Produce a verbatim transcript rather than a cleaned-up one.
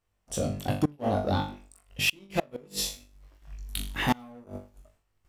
So I put one at that. She covers how